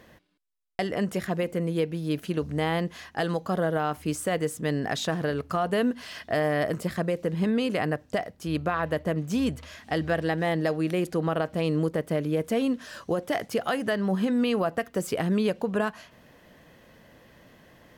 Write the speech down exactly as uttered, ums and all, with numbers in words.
الانتخابات النيابية في لبنان المقررة في السادس من الشهر القادم. انتخابات مهمة لأنها بتأتي بعد تمديد البرلمان لولايته مرتين متتاليتين، وتأتي أيضا مهمة وتكتسي أهمية كبرى